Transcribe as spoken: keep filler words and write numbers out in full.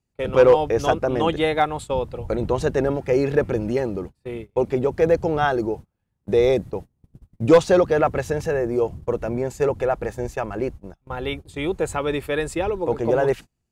que no, pero, no, exactamente. no, no llega a nosotros. Pero entonces tenemos que ir reprendiéndolo. Sí. Porque yo quedé con algo de esto. Yo sé lo que es la presencia de Dios, pero también sé lo que es la presencia maligna. Maligna. Sí, usted sabe diferenciarlo. Porque, porque yo la